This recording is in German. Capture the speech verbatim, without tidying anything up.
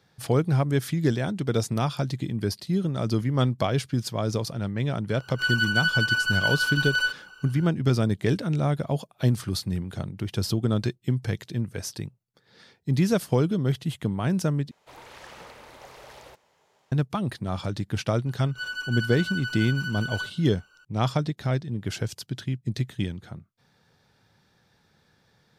Folgen haben wir viel gelernt über das nachhaltige Investieren, also wie man beispielsweise aus einer Menge an Wertpapieren die nachhaltigsten herausfiltert und wie man über seine Geldanlage auch Einfluss nehmen kann durch das sogenannte Impact Investing. In dieser Folge möchte ich gemeinsam mit eine Bank nachhaltig gestalten kann und mit welchen Ideen man auch hier Nachhaltigkeit in den Geschäftsbetrieb integrieren kann.